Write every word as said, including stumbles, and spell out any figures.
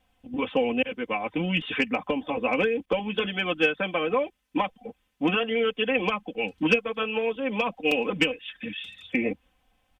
son nez un peu partout, il se fait de la com sans arrêt. Quand vous allumez votre G S M, par exemple, Macron. Vous allumez votre télé, Macron. Vous êtes en train de manger, Macron. Eh bien, c'est...